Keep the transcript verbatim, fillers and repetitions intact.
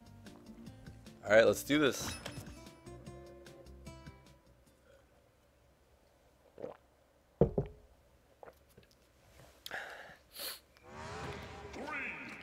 Alright, let's do this.